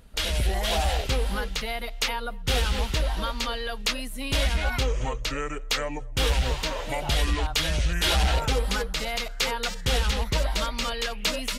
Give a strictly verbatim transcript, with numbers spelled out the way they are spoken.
My daddy Alabama, mama Louisiana. My daddy Alabama, mama Louisiana. My daddy Alabama, mama Louisiana.